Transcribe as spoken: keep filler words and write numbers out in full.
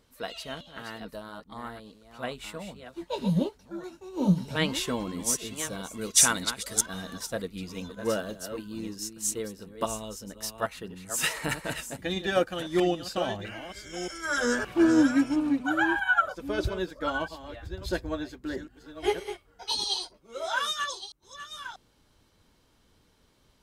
Fletcher, and uh, I play Sean. Playing Sean is, is uh, a real challenge because uh, instead of using words, we use a series of bars and expressions. Can you do a kind of yawn sign? The first one is a gasp, the second one is a bleep.